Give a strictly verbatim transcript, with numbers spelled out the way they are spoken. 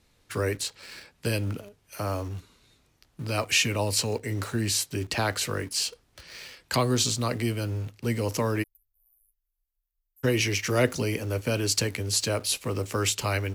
rates, then um, that should also increase the tax rates. Congress is not given legal authority to treasurers directly, and the Fed has taken steps for the first time in